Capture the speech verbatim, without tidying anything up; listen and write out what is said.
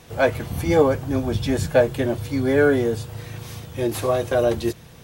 I could feel it, and it was just like in a few areas, and so I thought I'd just